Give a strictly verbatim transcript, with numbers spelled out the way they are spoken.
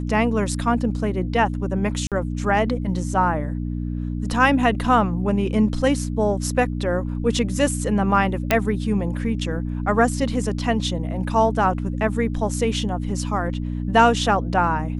Danglars contemplated death with a mixture of dread and desire. The time had come when the implacable spectre, which exists in the mind of every human creature, arrested his attention and called out with every pulsation of his heart, "Thou shalt die."